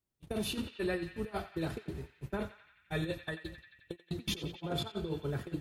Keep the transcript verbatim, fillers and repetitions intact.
estar siempre a la altura de la gente, estar al, al, conversando con la gente,